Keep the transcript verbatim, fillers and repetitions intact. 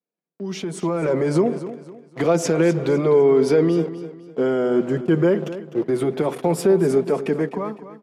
ou chez soi à la maison, grâce à l'aide de nos amis euh, du Québec, donc des auteurs français, des auteurs québécois.